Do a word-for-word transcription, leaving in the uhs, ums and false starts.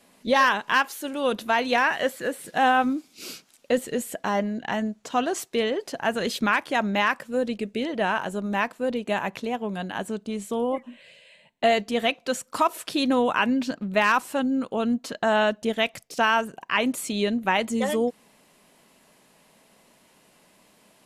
Ja, absolut, weil ja, es ist, ähm, es ist ein, ein tolles Bild. Also ich mag ja merkwürdige Bilder, also merkwürdige Erklärungen, also die so äh, direkt das Kopfkino anwerfen und äh, direkt da einziehen, weil sie ja, so